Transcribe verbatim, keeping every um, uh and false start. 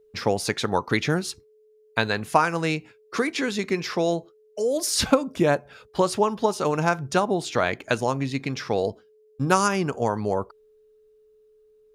control six or more creatures. And then finally, creatures you control also get plus one plus zero and have double strike as long as you control nine or more.